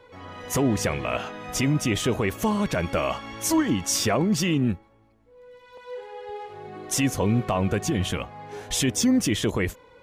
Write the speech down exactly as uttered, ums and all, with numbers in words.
奏响了经济社会发展的最强音。基层党的建设是经济社会